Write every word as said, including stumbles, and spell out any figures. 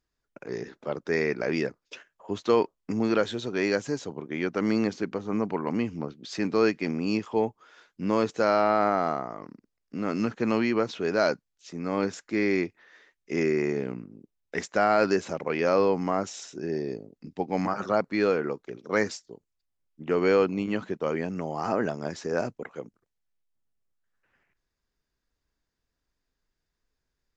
Es parte de la vida. Justo muy gracioso que digas eso, porque yo también estoy pasando por lo mismo. Siento de que mi hijo no está, no, no es que no viva su edad, sino es que eh, está desarrollado más, eh, un poco más rápido de lo que el resto. Yo veo niños que todavía no hablan a esa edad, por ejemplo.